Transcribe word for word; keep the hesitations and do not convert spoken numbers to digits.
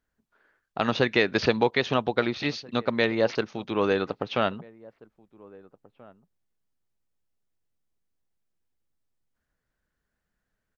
A no ser que desemboques un apocalipsis, no cambiarías el futuro de otras personas, ¿no?